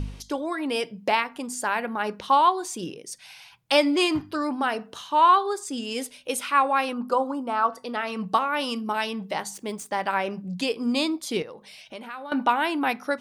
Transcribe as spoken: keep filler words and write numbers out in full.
storing it back inside of my policies. And then through my policies is how I am going out and I am buying my investments that I'm getting into. And how I'm buying my crypto